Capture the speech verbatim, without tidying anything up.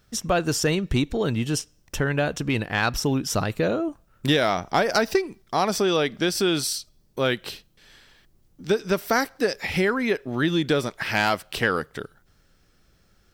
by the same people and you just turned out to be an absolute psycho? Yeah, I, I think, honestly, like, this is, like, the the fact that Harriet really doesn't have character.